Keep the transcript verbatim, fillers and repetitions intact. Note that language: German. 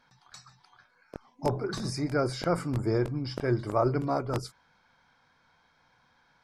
Ob sie das schaffen werden, stellt Waldemar das